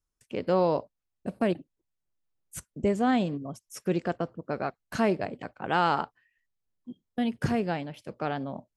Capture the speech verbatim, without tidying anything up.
けど、やっぱりデザインの作り方とかが海外だから、本当に海外の人からの